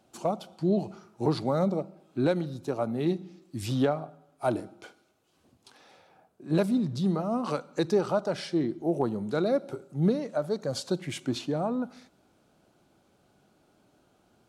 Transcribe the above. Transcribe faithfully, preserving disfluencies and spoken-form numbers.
l'Euphrate pour rejoindre la Méditerranée via Alep. La ville d'Imar était rattachée au royaume d'Alep, mais avec un statut spécial